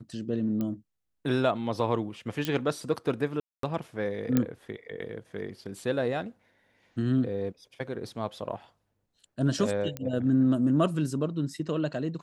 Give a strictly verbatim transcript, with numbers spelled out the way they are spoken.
خدتش بالي منهم. لا ما ظهروش، مفيش غير بس دكتور ديفل ظهر في مم. في في سلسلة يعني. مم. آه، بس مش فاكر اسمها بصراحة. انا شفت آه، من من مارفلز برضو، نسيت اقول لك عليه،